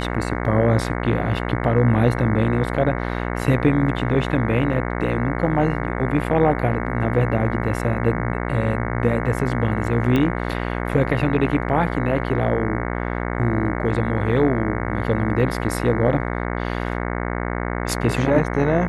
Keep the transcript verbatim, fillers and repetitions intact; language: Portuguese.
principal, essa que acho que parou mais também, né? Os caras, C P M vinte e dois também, né? Eu nunca mais ouvi falar, cara, na verdade, dessa, de, é, de, dessas bandas. Eu vi, foi a questão do Linkin Park, né? Que lá o, o Coisa morreu, o, como é que é o nome dele? Esqueci agora. Esqueci o, o Chester, né?